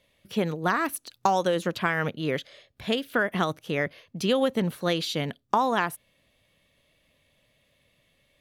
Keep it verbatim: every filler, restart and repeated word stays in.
can last all those retirement years, pay for health care, deal with inflation, all aspects.